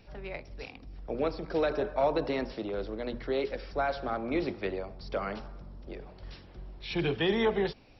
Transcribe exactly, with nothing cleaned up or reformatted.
of your experience. Well, once we've collected all the dance videos, we're going to create a flash mob music video starring you. Shoot a video of yourself.